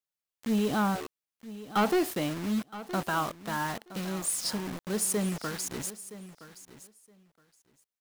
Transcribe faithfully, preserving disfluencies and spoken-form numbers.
The, um, the other thing about that is to listen versus